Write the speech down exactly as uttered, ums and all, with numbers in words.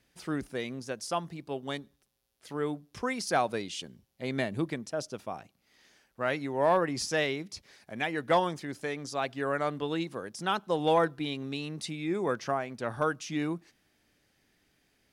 through things that some people went through pre-salvation. Amen. Who can testify? Right? You were already saved, and now you're going through things like you're an unbeliever. It's not the Lord being mean to you or trying to hurt you.